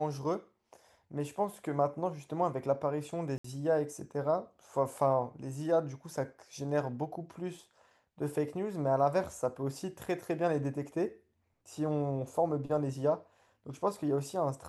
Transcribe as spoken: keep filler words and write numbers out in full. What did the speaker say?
dangereux. Mais je pense que maintenant, justement, avec l'apparition des I A, et cetera, enfin, les I A, du coup, ça génère beaucoup plus de fake news, mais à l'inverse, ça peut aussi très très bien les détecter si on forme bien les I A. Donc je pense qu'il y a aussi un